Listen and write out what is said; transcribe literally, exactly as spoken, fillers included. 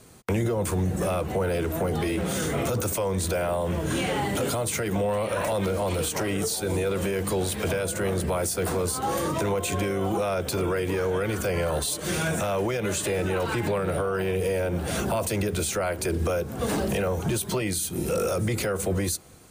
When you're going from uh, point A to point B, put the phones down, concentrate more on the on the streets and the other vehicles, pedestrians, bicyclists, than what you do uh, to the radio or anything else. Uh, we understand, you know, people are in a hurry and often get distracted, but, you know, just please uh, be careful, be